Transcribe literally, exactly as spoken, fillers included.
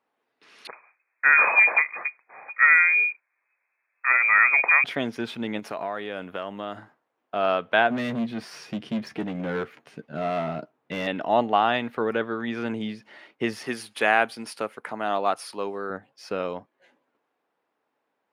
Transitioning into Arya and Velma, uh, Batman, he just he keeps getting nerfed. Uh, and online, for whatever reason, he's his his jabs and stuff are coming out a lot slower. So